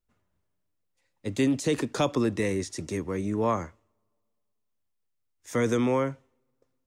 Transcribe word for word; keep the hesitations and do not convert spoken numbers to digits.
It didn't take a couple of days to get where you are. Furthermore,